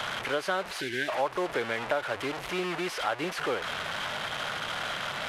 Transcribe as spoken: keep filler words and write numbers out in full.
प्रसाद सिरे ऑटो पेमेंटा खातीर तीन दीस आदींच कळय.